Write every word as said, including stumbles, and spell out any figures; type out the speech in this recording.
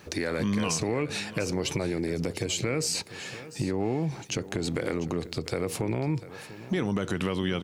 jelekkel szól. Ez most nagyon érdekes lesz. Jó, csak közben elugrott a telefonom. Miért van bekötve az ujjad?